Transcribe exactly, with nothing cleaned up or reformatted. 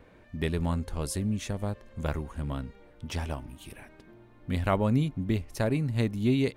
دلمان تازه می شود و روحمان جلا می گیرد. مهربانی بهترین هدیه